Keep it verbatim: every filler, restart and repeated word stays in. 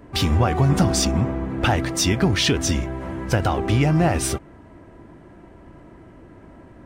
品外观造型 ，Pack 结构设计，再到 B M S。